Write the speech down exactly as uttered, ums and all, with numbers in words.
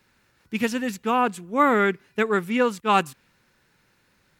Because it is God's word that reveals God's